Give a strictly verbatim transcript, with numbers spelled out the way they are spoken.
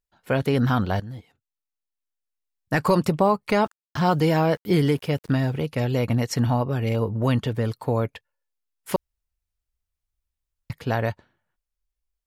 för att inhandla en ny. När jag kom tillbaka hade jag i likhet med övriga lägenhetsinnehavare i Winterville Court fått mäklare